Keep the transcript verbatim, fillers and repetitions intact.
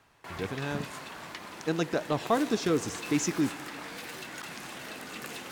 he doesn't have. And like the, the heart of the show is basically